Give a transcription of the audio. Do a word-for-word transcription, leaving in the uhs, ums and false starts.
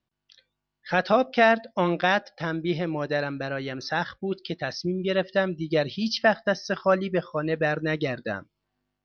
خطاب کرد آنقدر تنبیه مادرم برایم سخت بود که تصمیم گرفتم دیگر هیچ وقت دست خالی به خانه برنگردم.